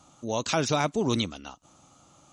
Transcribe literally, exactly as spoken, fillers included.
我开的车还不如你们呢。